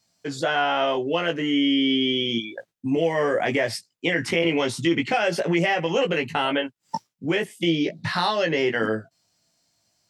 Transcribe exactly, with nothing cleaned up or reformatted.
was uh, one of the more, I guess, entertaining ones to do because we have a little bit in common with the pollinator